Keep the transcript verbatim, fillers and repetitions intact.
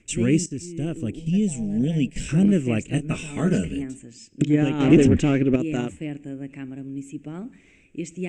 It's racist stuff. Like, he is really kind of like at the heart of it. Yeah, like, they were talking about that.